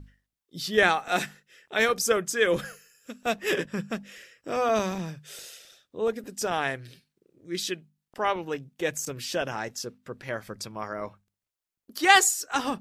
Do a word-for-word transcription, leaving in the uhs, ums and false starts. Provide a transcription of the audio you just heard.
Yeah, uh, I hope so too. uh, look at the time. We should probably get some shut-eye to prepare for tomorrow. Yes! Oh,